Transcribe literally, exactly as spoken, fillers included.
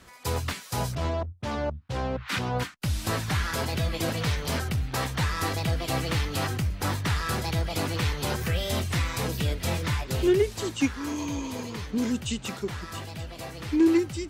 Ну летите, ну летите, как хотите, ну летите.